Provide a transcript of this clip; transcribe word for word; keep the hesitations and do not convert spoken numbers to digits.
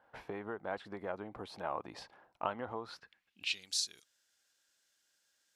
favorite Magic the Gathering personalities. I'm your host, James Sue.